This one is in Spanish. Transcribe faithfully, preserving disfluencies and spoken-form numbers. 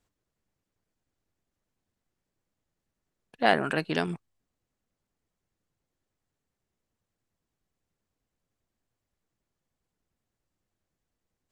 Claro, un requilombo.